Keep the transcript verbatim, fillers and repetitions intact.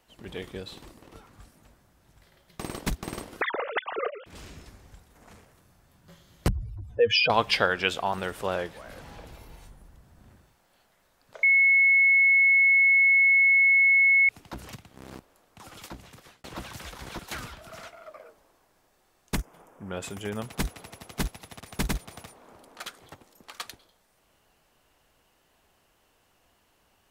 It's ridiculous. They have shock charges on their flag. Messaging them.